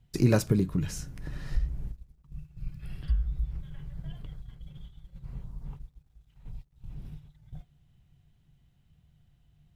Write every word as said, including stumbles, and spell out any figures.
y las películas.